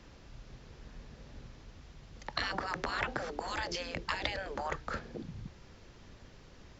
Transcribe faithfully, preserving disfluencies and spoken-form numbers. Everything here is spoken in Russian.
аквапарк в городе оренбург